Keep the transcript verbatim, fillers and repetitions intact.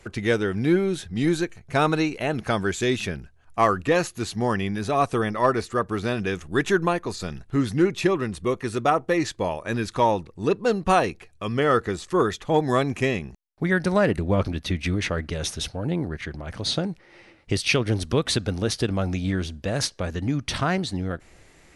together of news, music, comedy, and conversation. Our guest this morning is author and artist representative Richard Michelson, whose new children's book is about baseball and is called Lipman Pike, America's First Home Run King. We are delighted to welcome to Too Jewish our guest this morning, Richard Michelson. His children's books have been listed among the year's best by the New Times, New York